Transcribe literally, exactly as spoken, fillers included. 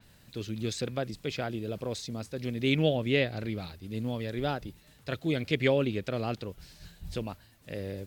sugli osservati speciali della prossima stagione, dei nuovi eh, arrivati, dei nuovi arrivati, tra cui anche Pioli, che tra l'altro insomma eh,